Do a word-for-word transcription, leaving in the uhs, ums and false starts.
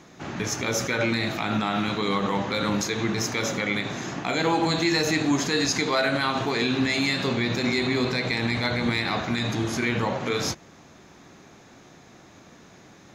Discuss कर लें, ख़ानदान में कोई और डॉक्टर है उनसे भी डिस्कस कर लें। अगर वो कोई चीज़ ऐसी पूछते हैं जिसके बारे में आपको इल्म नहीं है तो बेहतर ये भी होता है कहने का कि मैं अपने दूसरे डॉक्टर्स